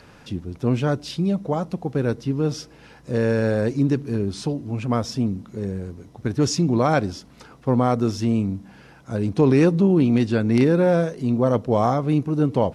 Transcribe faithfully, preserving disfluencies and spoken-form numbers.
Então já tinha quatro cooperativas, é, inde, é, sol, vamos chamar assim, é, cooperativas singulares, formadas em, em Toledo, em Medianeira, em Guarapuava e em Prudentópolis.